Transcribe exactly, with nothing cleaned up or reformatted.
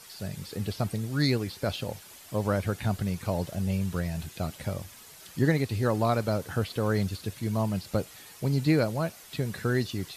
things into something really special over at her company called a name brand dot co. You're going to get to hear a lot about her story in just a few moments, but when you do, I want to encourage you